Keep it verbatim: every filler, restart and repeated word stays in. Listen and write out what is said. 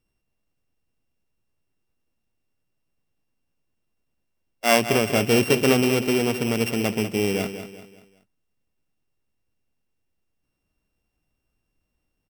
A otro, o sea, tú dices que los niños tuyos no se merecen la oportunidad.